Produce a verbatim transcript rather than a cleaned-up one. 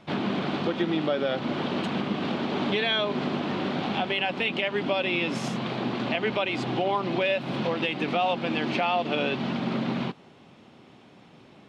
What do you mean by that? You know, I mean, I think everybody is, everybody's born with, or they develop in their childhood,